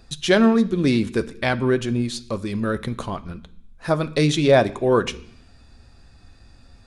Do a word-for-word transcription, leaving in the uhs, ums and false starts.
It's generally believed that the Aborigines of the American continent have an Asiatic origin.